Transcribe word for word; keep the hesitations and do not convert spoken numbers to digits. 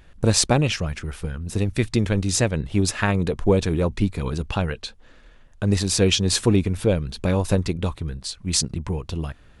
but a Spanish writer affirms that in fifteen twenty-seven he was hanged at Puerto del Pico as a pirate, and this assertion is fully confirmed by authentic documents recently brought to light.